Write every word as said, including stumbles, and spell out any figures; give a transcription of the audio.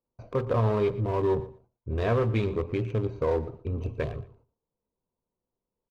Export-only model never being officially sold in Japan.